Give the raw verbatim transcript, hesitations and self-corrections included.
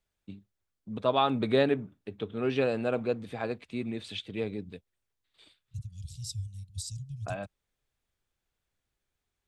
طبعا بجانب التكنولوجيا، لان انا بجد في حاجات كتير نفسي اشتريها جدا. هتبقى رخيصة هناك بس يا رب ما تبقى.